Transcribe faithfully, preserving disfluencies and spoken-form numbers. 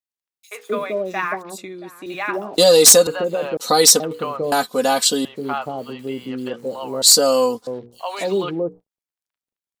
it's going, going back, back to Seattle. Yeah, they said that the price of going back would actually probably be a bit lower. So always look